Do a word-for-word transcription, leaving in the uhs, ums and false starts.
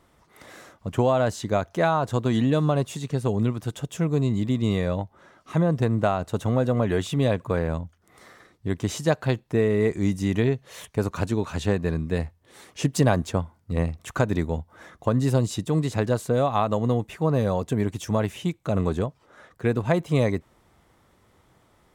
조아라 씨가 꺄 저도 일 년 만에 취직해서 오늘부터 첫 출근인 일 일이에요. 하면 된다. 저 정말 정말 열심히 할 거예요. 이렇게 시작할 때의 의지를 계속 가지고 가셔야 되는데 쉽진 않죠. 예, 축하드리고. 권지선 씨, 쫑지 잘 잤어요? 아, 너무너무 피곤해요. 어쩜 이렇게 주말이 휙 가는 거죠? 그래도 화이팅 해야겠